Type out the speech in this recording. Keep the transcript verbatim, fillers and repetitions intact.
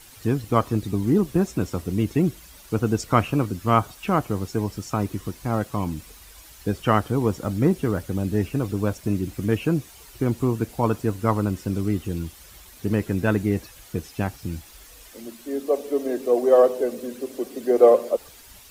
Tibbs got into the real business of the meeting with a discussion of the draft charter of a civil society for CARICOM. This charter was a major recommendation of the West Indian Commission to improve the quality of governance in the region. Jamaican delegate Fitz Jackson. In the case of Jamaica, we are attempting to put together a